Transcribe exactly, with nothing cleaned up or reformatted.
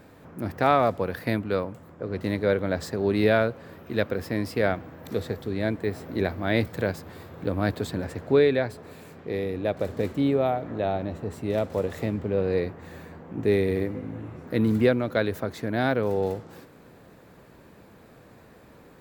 no estaba, por ejemplo, lo que tiene que ver con la seguridad y la presencia de los estudiantes y las maestras, los maestros en las escuelas, eh, la perspectiva, la necesidad, por ejemplo, de, de en invierno calefaccionar o